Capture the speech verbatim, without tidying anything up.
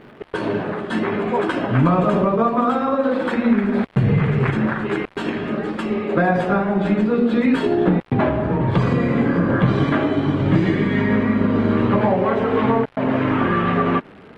Mother, Jesus. Last time, Jesus, Jesus.